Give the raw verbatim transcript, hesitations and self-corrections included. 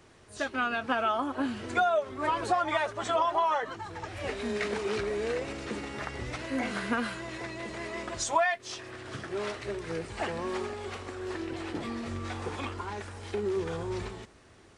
Stepping on that pedal. Let's go! We're almost home, you guys. Push it home hard. Switch!